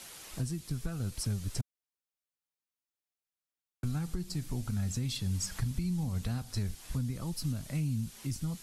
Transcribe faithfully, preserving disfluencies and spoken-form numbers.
as it develops over time. Collaborative organizations can be more adaptive when the ultimate aim is not